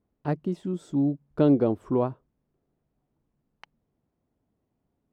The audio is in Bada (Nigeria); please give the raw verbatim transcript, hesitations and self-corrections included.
Aki susu kanggang fluwa.